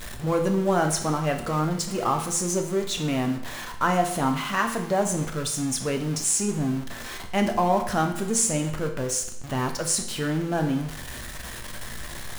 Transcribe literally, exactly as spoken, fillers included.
More than once, when I have gone into the offices of rich men, I have found half a dozen persons waiting to see them, and all come for the same purpose, that of securing money.